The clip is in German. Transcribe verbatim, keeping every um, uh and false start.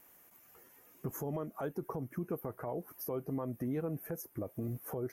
Bevor man alte Computer verkauft, sollte man deren Festplatten vollständig